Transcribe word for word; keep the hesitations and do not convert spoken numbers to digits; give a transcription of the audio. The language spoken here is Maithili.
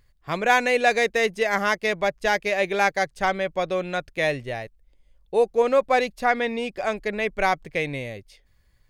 हमरा नहि लगैत अछि जे अहाँकेँ बच्चाकेँ अगिला कक्षामे पदोन्नत कयल जायत। ओ कोनो परीक्षामे नीक अङ्क नहि प्राप्त कयने अछि।